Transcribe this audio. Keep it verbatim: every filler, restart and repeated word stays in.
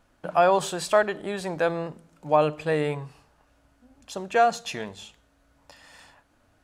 I also started using them while playing some jazz tunes.